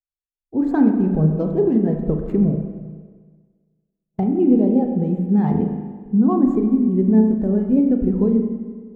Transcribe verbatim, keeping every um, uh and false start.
Уж сами-то японцы должны были знать, что к чему. Они, вероятно, и знали, но на середину девятнадцатого века приходит